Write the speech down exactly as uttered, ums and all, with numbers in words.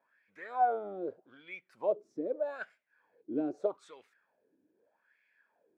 זהו, לטוות צמח, לעשות סוף.